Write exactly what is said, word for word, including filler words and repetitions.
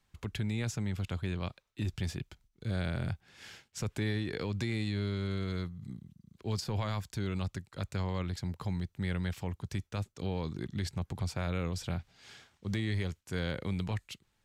på turné som min första skiva i princip. Eh, så att det, och det är ju, och så har jag haft turen att det, att det har liksom kommit mer och mer folk och tittat och lyssnat på konserter och sådär. Och det är ju helt eh, underbart.